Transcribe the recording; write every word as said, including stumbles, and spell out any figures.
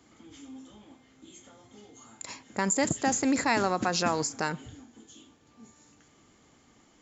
концерт стаса михайлова пожалуйста